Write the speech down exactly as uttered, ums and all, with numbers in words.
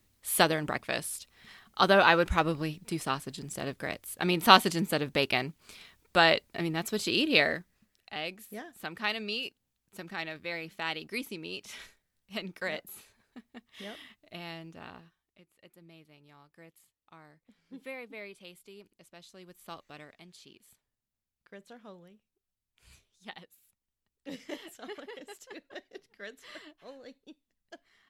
Southern breakfast. Although I would probably do sausage instead of grits. I mean, sausage instead of bacon. But, I mean, that's what you eat here. Eggs, yeah. Some kind of meat, some kind of very fatty, greasy meat, and grits. Yep. yep. And uh, it's it's amazing, y'all. Grits are very, very tasty, especially with salt, butter, and cheese. Grits are holy. Yes. That's all there is to it. Grits are holy.